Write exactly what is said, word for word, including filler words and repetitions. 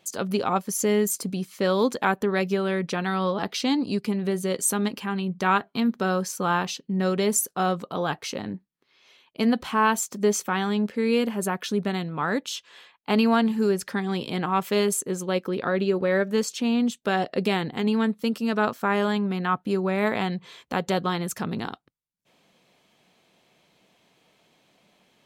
of the offices to be filled at the regular general election, you can visit summitcounty.info slash notice of election. In the past, this filing period has actually been in March. Anyone who is currently in office is likely already aware of this change, but again, anyone thinking about filing may not be aware, and that deadline is coming up.